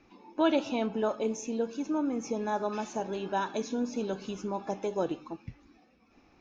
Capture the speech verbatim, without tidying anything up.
Por ejemplo, el silogismo mencionado más arriba es un silogismo categórico.